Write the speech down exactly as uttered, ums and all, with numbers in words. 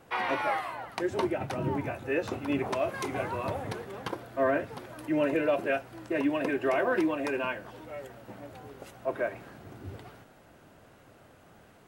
Okay, here's what we got, brother. We got this. You need a glove? You got a glove? All right. You want to hit it off that? Yeah, you want to hit a driver or do you want to hit an iron? Okay.